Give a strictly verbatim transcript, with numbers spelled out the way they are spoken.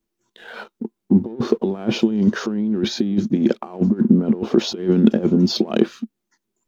Both Lashley and Crean received the Albert Medal for saving Evans' life.